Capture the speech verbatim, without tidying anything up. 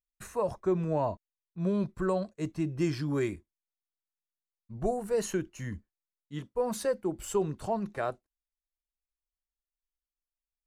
fort que moi, mon plan était déjoué. » Beauvais se tut. Il pensait au psaume trente-quatre